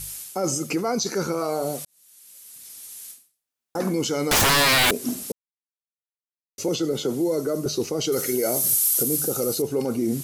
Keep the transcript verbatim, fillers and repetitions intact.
אז כיוון שככה נהגנו שאנחנו בסופו של השבוע, גם בסופה של הקריאה, תמיד ככה לסוף לא מגיעים,